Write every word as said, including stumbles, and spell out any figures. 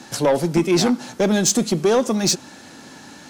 Geloof ik, dit is ja. hem. We hebben een stukje beeld, dan is